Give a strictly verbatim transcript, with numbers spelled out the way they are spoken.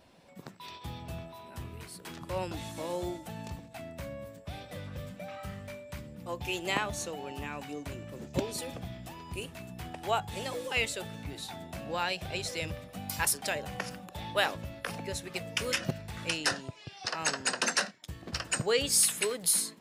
So come home. Okay, now so we're now building composer. Okay, what you know why you're so confused? Why I used him as a title? Well, because we can put a um waste foods